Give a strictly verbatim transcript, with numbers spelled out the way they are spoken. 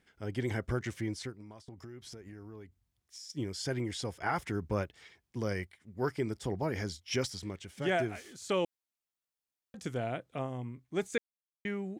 uh, getting hypertrophy in certain muscle groups that you're really, you know, setting yourself after, but like working the total body has just as much effective. Yeah. So to that, um, let's say you